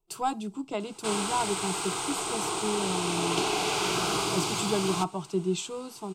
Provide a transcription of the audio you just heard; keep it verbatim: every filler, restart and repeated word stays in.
toi, du coup, quel est ton lien avec l'entreprise ? Est-ce que, euh, est-ce que tu dois lui rapporter des choses ? Enfin,